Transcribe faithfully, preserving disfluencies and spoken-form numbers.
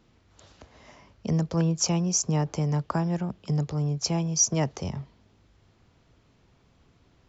инопланетяне снятые на камеру инопланетяне снятые